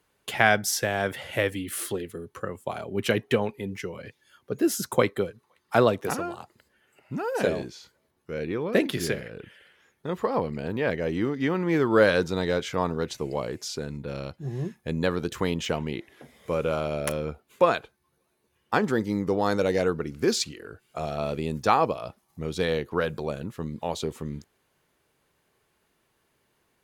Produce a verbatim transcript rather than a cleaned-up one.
Cab Sav heavy flavor profile, which I don't enjoy. But this is quite good. I like this ah, a lot. Nice. So, Glad you like thank you, it. Sir. No problem, man. Yeah, I got you, you and me the reds, and I got Sean and Rich the whites, and uh, mm-hmm. and never the twain shall meet. But uh, but I'm drinking the wine that I got everybody this year, uh, the Indaba Mosaic Red Blend from also from